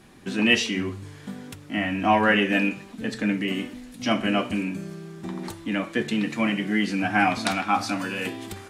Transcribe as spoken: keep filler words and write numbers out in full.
there's an issue, and already then it's going to be jumping up in, you know, fifteen to twenty degrees in the house on a hot summer day.